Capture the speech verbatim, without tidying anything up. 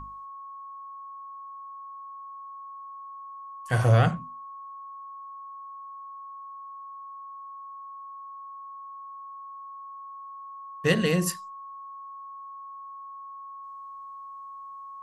Aham. Beleza.